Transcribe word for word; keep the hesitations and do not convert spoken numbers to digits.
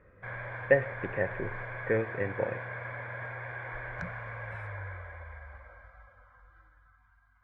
Best be careful, girls and boys.